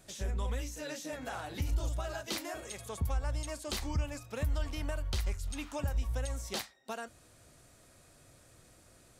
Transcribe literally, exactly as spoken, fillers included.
No me dice leyenda, listos paladines. Estos paladines oscuros les prendo el dimmer. Explico la diferencia para...